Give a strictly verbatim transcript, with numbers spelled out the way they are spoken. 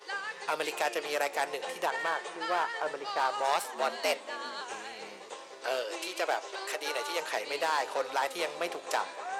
อเมริกาจะมีรายการหนึ่งที่ดังมากชื่อว่าอเมริกา Most Wanted เออที่จะแบบคดีไหนที่ยังไขไม่ได้คนร้ายที่ยังไม่ถูกจับ